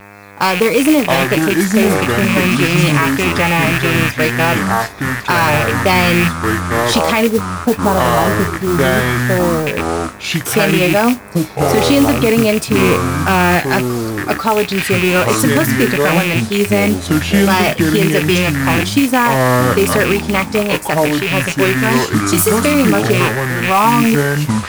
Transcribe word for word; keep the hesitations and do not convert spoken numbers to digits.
Uh, there is an event uh, that takes place between her and Jamie after Jenna and Jamie's breakup. Uh, then she kind of just puts out a lot of for San Diego. So she ends up getting into uh, a, a college in San Diego. It's supposed to be a different one than he's in, but he ends up being at the college she's at. They start reconnecting, except that she has a boyfriend. This is very much a wrong